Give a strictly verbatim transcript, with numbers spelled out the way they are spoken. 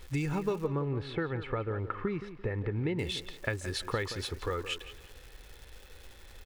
The hubbub among the servants rather increased than diminished as this crisis approached.